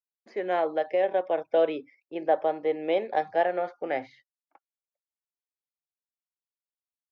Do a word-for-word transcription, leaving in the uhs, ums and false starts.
funcional d'aquest repertori independentment encara no es coneix.